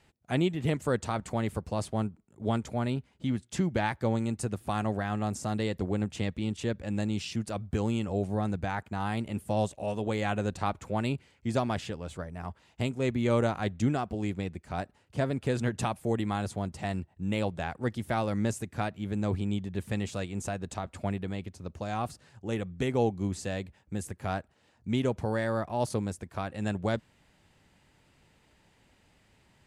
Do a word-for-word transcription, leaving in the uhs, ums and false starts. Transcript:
I needed him for a top twenty for plus one, one twenty. He was two back going into the final round on Sunday at the Wyndham Championship, and then he shoots a billion over on the back nine and falls all the way out of the top twenty. He's on my shit list right now. Hank Lebioda, I do not believe made the cut. Kevin Kisner, top forty, minus one ten, nailed that. Ricky Fowler missed the cut, even though he needed to finish like inside the top twenty to make it to the playoffs. Laid a big old goose egg, missed the cut. Mito Pereira also missed the cut, and then Webb.